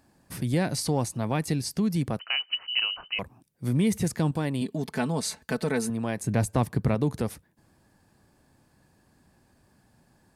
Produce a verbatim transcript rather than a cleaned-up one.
Я сооснователь студии подкастинг. Вместе с компанией Утконос, которая занимается доставкой продуктов,